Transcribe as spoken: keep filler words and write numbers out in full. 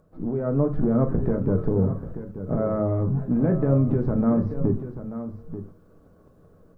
We are not, we are not perturbed at all. Uh, let them just announce the, just announce the